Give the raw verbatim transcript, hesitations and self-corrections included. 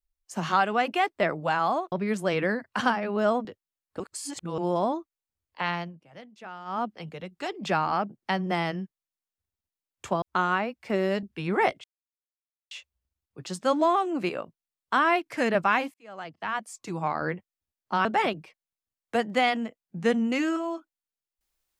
So how do I get there? Well, twelve years later, I will go to school and get a job and get a good job. And then twelve, I could be rich, which is the long view. I could, if I feel like that's too hard, uh, bank. But then the new